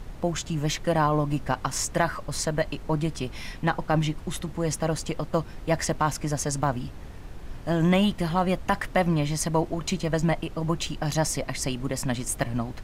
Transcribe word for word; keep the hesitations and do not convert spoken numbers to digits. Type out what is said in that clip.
pouští veškerá logika a strach o sebe i o děti. Na okamžik ustupuje starosti o to, jak se pásky zase zbaví. Lne jí k hlavě tak pevně, že sebou určitě vezme i obočí a řasy, až se jí bude snažit strhnout.